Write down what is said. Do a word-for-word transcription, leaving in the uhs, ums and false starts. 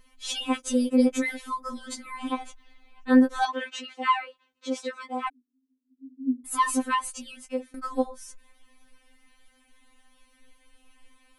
She had taken a dreadful clue to her head, and the poplar tree fairy, just over there. Sassafras tea is good for colds.